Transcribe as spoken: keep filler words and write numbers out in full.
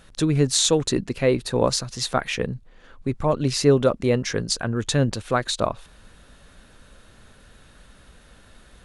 Till we had salted the cave to our satisfaction, we partly sealed up the entrance and returned to Flagstaff.